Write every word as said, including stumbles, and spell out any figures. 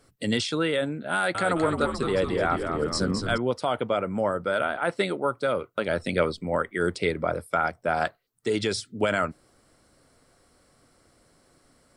initially, and I kind of warmed up to the idea afterwards, and I, we'll talk about it more, but I, I think it worked out. Like, I think I was more irritated by the fact that they just went out